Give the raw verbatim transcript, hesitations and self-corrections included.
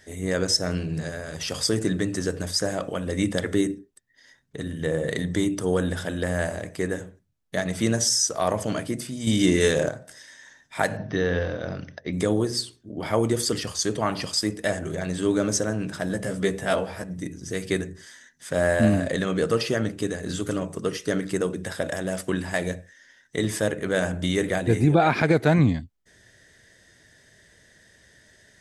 هي مثلا آه، شخصية البنت ذات نفسها، ولا دي تربية ال- البيت هو اللي خلاها كده؟ يعني في ناس اعرفهم اكيد، في آه، حد آه، اتجوز وحاول يفصل شخصيته عن شخصية اهله، يعني زوجة مثلا خلتها في بيتها او حد زي كده. امم. فاللي ما بيقدرش يعمل كده، الزوجة اللي ما بتقدرش تعمل كده وبتدخل اهلها في كل حاجة، ايه الفرق بقى؟ بيرجع ده دي لايه؟ بقى حاجة تانية.